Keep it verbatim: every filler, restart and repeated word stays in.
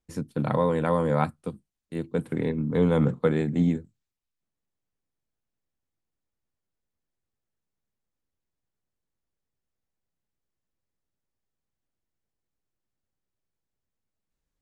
excepto el agua, con el agua me basto. Y encuentro que es una de las mejores líquidos.